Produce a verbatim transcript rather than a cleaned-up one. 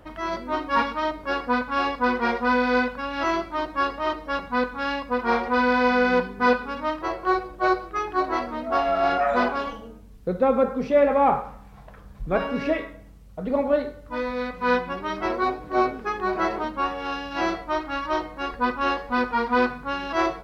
Le temps va te coucher là-bas. Va te coucher. As-tu compris?